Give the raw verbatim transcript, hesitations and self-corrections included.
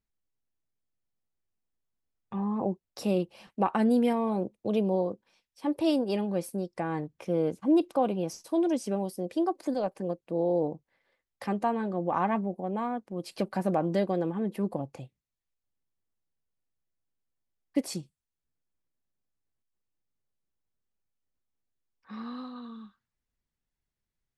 아 오케이. 막 아니면 우리 뭐 샴페인 이런 거 있으니까 그 한입거리 그냥 손으로 집어먹을 수 있는 핑거푸드 같은 것도 간단한 거 뭐 알아보거나 뭐 직접 가서 만들거나 뭐 하면 좋을 것 같아. 그치? 아,